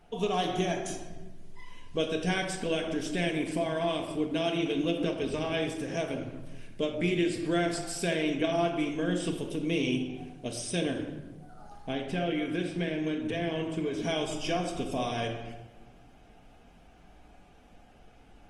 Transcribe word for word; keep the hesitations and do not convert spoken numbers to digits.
that I get. But the tax collector standing far off would not even lift up his eyes to heaven, but beat his breast, saying, God, be merciful to me, a sinner. I tell you, this man went down to his house justified